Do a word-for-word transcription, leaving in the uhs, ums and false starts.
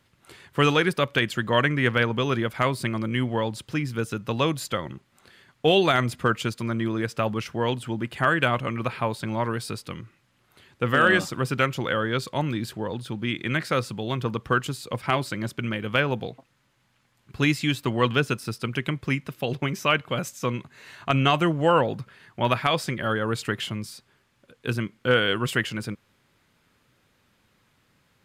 For the latest updates regarding the availability of housing on the new worlds, please visit the Lodestone. All lands purchased on the newly established worlds will be carried out under the housing lottery system. The various yeah. residential areas on these worlds will be inaccessible until the purchase of housing has been made available. Please use the world visit system to complete the following side quests on another world while the housing area restrictions is in, uh, restriction is in